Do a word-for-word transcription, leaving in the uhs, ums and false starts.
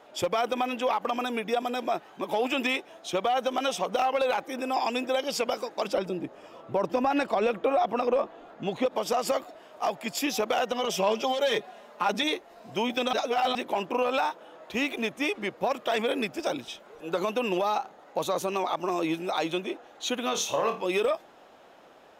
सेवायत मान जो आपण मैंने मीडिया मैंने कहते सेवायत मैंने सदाबले राति दिन अनिद्रा के सेवा कर चलती बर्तमान कलेक्टर आपणकर मुख्य प्रशासक आ किसी सेवायत सहयोग आज दुई दिन जगह कंट्रोल है ठीक नीति बिफोर टाइम नीति चली देखो नुआ प्रशासन आप आई सरल ये